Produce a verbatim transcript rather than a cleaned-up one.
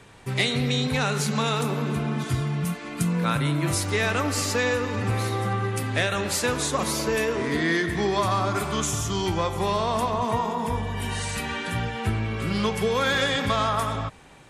Em minhas mãos, carinhos que eram seus, eram seus, só seus. E guardo sua voz no poema